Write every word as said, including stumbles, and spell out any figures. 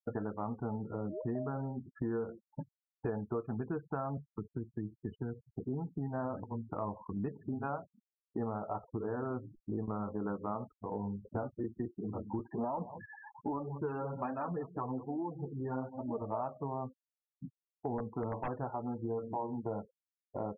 relevanten äh, Themen für den deutschen Mittelstand bezüglich Geschäfte in China und auch mit China. Immer aktuell, immer relevant und ganz wichtig, immer gut gelaunt. Und äh, mein Name ist Xiaoming Hu, Ihr Moderator. Und äh, heute haben wir folgende äh,